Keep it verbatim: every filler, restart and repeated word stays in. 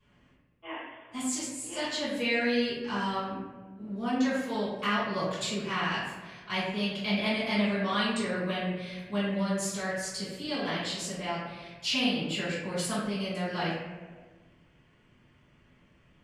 That's just such a very um, wonderful outlook to have, I think, and, and and a reminder when when one starts to feel anxious about change or or something in their life.